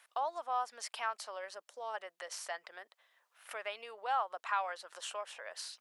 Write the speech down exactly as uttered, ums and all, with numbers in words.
All of Ozma's counselors applauded this sentiment, for they knew well the powers of the sorceress.